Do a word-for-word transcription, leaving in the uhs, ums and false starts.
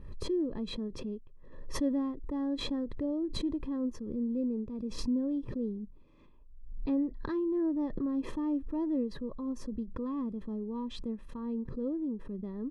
Two I shall take, so that thou shalt go to the council in linen that is snowy clean. And I know that my five brothers will also be glad if I wash their fine clothing for them.